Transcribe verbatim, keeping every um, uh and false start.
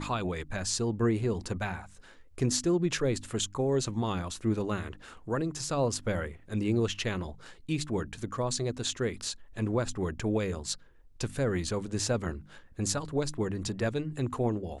highway past Silbury Hill to Bath can still be traced for scores of miles through the land, running to Salisbury and the English Channel, eastward to the crossing at the Straits, and westward to Wales, to ferries over the Severn, and southwestward into Devon and Cornwall.